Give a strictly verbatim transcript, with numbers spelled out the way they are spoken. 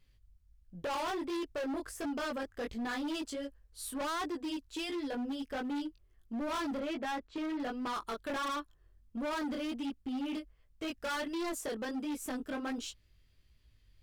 डौल दी प्रमुख संभावत कठनाइयें च सोआद दी चिर लम्मी कमी, मुहांदरे दा चिर लम्मा अकड़ाऽ, मुहांदरे दी पीड़ ते कार्निया सरबंधी संक्रमण शामल न।